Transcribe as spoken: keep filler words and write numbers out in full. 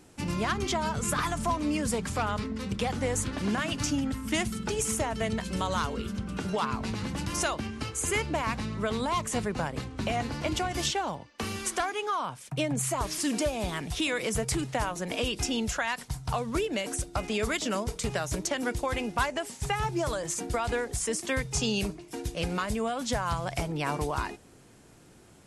Nyanja xylophone music from, get this, nineteen fifty-seven Malawi. Wow. So sit back, relax everybody, and enjoy the show. Starting off in South Sudan, here is a two thousand eighteen track, a remix of the original two thousand ten recording by the fabulous brother-sister team Emmanuel Jal and Yaruat.